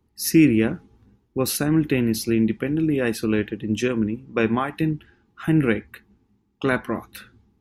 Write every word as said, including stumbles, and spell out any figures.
Syria was simultaneously independently isolated in Germany by Martin Heinrich Klaproth.